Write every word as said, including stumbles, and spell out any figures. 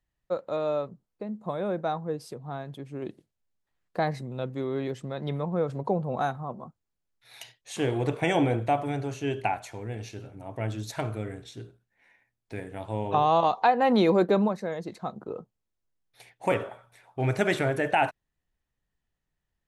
呃呃，跟朋友一般会喜欢就是干什么呢？比如有什么，你们会有什么共同爱好吗？是我的朋友们大部分都是打球认识的，然后不然就是唱歌认识的。对，然后哦，哎，那你会跟陌生人一起唱歌？会的，我们特别喜欢在大